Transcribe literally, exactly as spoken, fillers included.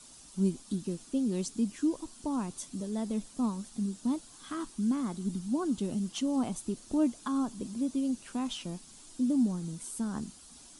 With eager fingers they drew apart the leather thongs and went half mad with wonder and joy as they poured out the glittering treasure in the morning sun.